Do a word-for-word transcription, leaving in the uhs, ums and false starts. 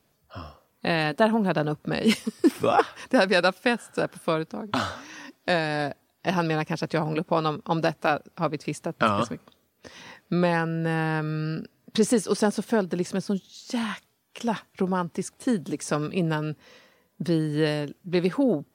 Eh, där hånglade han upp mig. Va? Det hade vi hade fest så här på företag. Eh, han menar kanske att jag hånglade på honom. Om detta har vi tvistat. Ja. Men eh, precis, och sen så följde liksom en sån jäkla romantisk tid liksom innan vi eh, blev ihop.